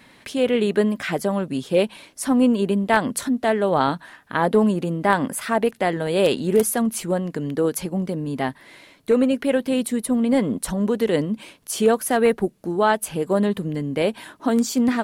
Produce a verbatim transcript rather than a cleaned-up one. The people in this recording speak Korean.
피해를 입은 가정을 위해 성인 일 인당 천 달러와 아동 일 인당 사백 달러의 일회성 지원금도 제공됩니다. 도미닉 페로테이 주 총리는 정부들은 지역사회 복구와 재건을 돕는데 헌신하고